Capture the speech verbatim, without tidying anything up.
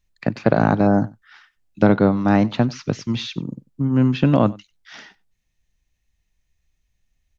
كانت فرقة على درجة مع عين شمس، بس مش م- مش النقط دي.